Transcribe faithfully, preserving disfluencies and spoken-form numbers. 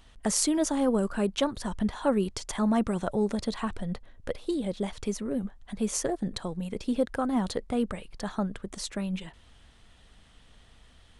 As soon as I awoke, I jumped up and hurried to tell my brother all that had happened, but he had left his room, and his servant told me that he had gone out at daybreak to hunt with the stranger.